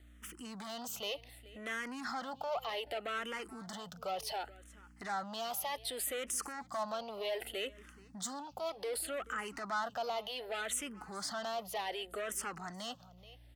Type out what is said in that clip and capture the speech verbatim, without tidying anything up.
इभेन्ट्सले नानीहरूको आइतबारलाई उद्धृत गर्छ र म्यासाचुसेट्सको कमनवेल्थले जुनको दोस्रो आइतबारका लागि वार्षिक घोषणा जारी गर्छ भन्ने